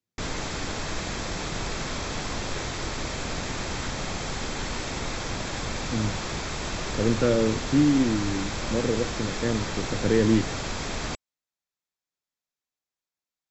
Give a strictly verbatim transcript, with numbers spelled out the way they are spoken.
مم. طب انت في مرة رحت مكان في سفرية ليك